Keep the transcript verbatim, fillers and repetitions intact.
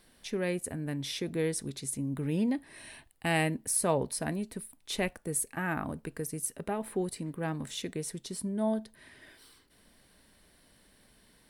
saturates, and then sugars, which is in green, and salt. So I need to check this out because it's about fourteen grams of sugars, which is not